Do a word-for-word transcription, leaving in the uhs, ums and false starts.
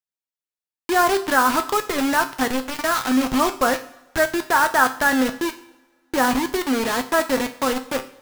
જ્યારે ગ્રાહકો તેમના ખરીદીના અનુભવ પર પ્રતિસાદ આપતા નથી ત્યારે તે નિરાશાજનક હોય છે.